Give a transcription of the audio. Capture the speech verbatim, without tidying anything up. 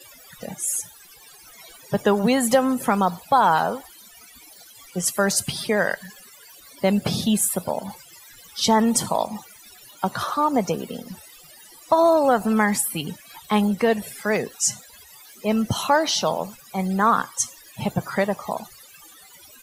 this. But the wisdom from above is first pure, then peaceable, gentle, accommodating, full of mercy and good fruit, impartial and not hypocritical.